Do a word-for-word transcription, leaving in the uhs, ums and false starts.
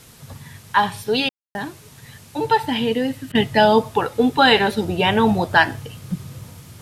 A su llegada, un pasajero es asaltado por un poderoso villano mutante.